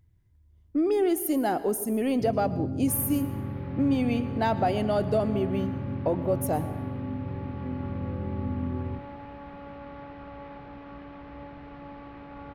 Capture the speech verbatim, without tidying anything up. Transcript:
Mmiri si na osimiri Njaba bụ isi mmiri na-abanye n'ọdọ mmiri Ọgọta.